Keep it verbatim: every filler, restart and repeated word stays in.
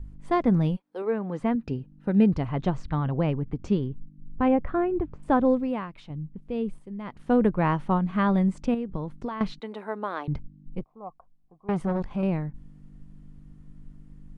Suddenly, the room was empty, for Minta had just gone away with the tea. By a kind of subtle reaction, the face in that photograph on Hallin's table flashed into her mind. Its look, the grizzled hair,